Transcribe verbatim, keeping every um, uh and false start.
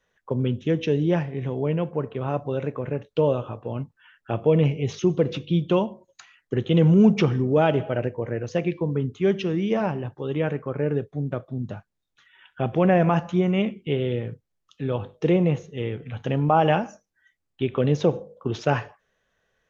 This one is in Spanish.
Con veintiocho días es lo bueno porque vas a poder recorrer todo Japón. Japón es súper chiquito, pero tiene muchos lugares para recorrer. O sea que con veintiocho días las podría recorrer de punta a punta. Japón además tiene eh, los trenes, eh, los tren balas, que con eso cruzás